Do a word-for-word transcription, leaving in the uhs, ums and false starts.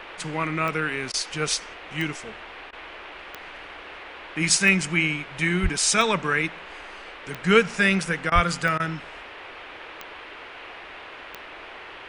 to one another is just beautiful. These things we do to celebrate the good things that God has done